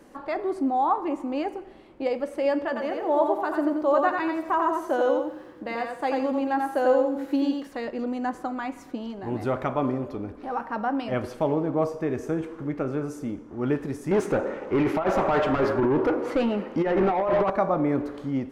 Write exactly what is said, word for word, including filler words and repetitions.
até dos móveis mesmo, e aí você entra de novo fazendo toda a instalação dessa iluminação fixa, iluminação mais fina. Vamos né? dizer o acabamento, né? É o acabamento. É, você falou um negócio interessante, porque muitas vezes assim, o eletricista, ele faz essa parte mais bruta, sim. E aí na hora do acabamento, que